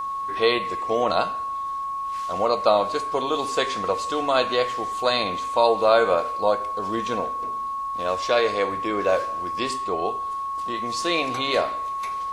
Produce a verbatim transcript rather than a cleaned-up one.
Prepared the corner, and what I've done, I've just put a little section, but I've still made the actual flange fold over like original. Now I'll show you how we do it with this door. You can see in here,